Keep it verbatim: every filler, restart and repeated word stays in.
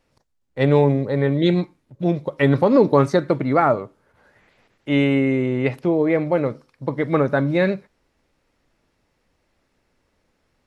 en un, en el mismo, un- en el fondo un concierto privado. Y estuvo bien, bueno, porque bueno, también